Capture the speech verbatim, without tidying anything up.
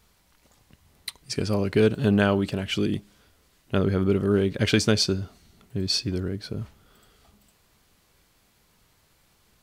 These guys all look good. And now we can actually, now that we have a bit of a rig, actually it's nice to maybe see the rig. So